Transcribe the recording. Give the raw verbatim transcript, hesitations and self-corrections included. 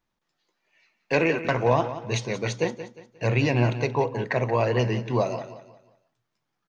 Herri Elkargoa, besteak beste, herrien arteko elkargoa ere deitua da.